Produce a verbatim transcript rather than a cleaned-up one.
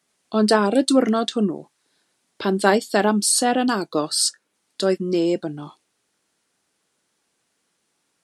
Ond ar y diwrnod hwnnw, pan ddaeth yr amser yn agos, doedd neb yno.